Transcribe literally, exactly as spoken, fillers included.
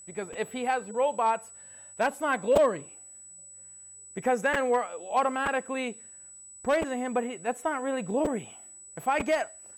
Because if he has robots, that's not glory. Because then we're automatically praising him, but he, that's not really glory. If I get